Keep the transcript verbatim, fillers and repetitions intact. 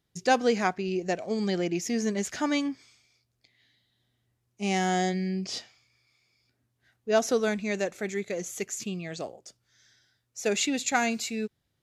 is doubly happy that only Lady Susan is coming. And we also learn here that Frederica is sixteen years old. So she was trying to